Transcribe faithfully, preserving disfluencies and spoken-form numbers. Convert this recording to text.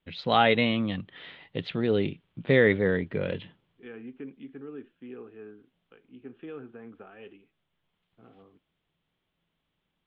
You're sliding, and it's really very, very good. Yeah, you can you can really feel his you can feel his anxiety. Um,